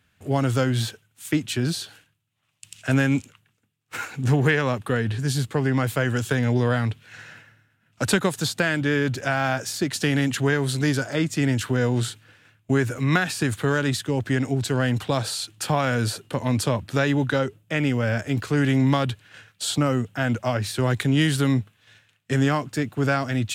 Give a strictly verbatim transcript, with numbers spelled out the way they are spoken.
one of those features. And then the wheel upgrade. This is probably my favourite thing all around. I took off the standard uh, sixteen inch wheels, and these are eighteen inch wheels with massive Pirelli Scorpion All-Terrain Plus tyres put on top. They will go anywhere, including mud, snow and ice. So I can use them in the Arctic without any